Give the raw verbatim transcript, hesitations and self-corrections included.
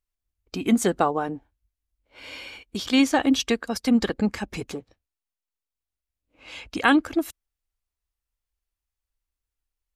Die Inselbauern. Ich lese ein Stück aus dem dritten Kapitel. Die Ankunft